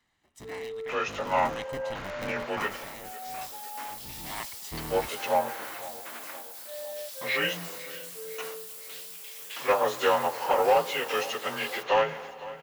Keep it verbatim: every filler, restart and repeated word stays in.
Жестяна не будет портить вам жизнь. Пляга сделана в Хорватии, то есть это не Китай.